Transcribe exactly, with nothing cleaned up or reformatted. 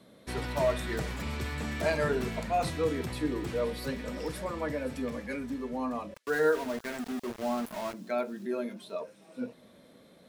Just talk here. And there was a possibility of two that I was thinking of. Which one am I going to do? Am I going to do the one on prayer, or am I going to do the one on God revealing himself?